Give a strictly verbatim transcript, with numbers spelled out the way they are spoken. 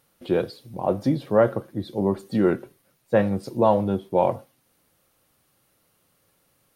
Yes, but this record is oversteered, thanks to London's war.